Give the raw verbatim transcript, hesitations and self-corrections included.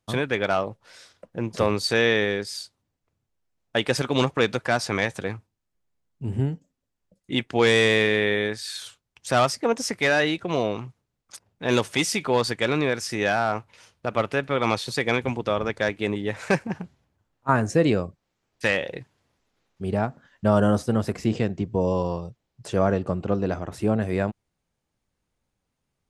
Ah, de grado. sí. Entonces, hay que hacer como unos proyectos cada semestre. Ujú. Y pues, o sea, básicamente se queda ahí como en lo físico, se queda en la universidad. La parte de programación se queda en el computador de cada quien y ya. Ah, ¿en serio? Sí. Mirá. No, no, nosotros nos exigen tipo llevar el control de las versiones, digamos.